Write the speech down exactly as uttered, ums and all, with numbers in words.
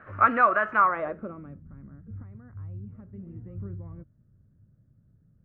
Oh, no, that's not right. I put on my primer. The primer I have been using for as long as...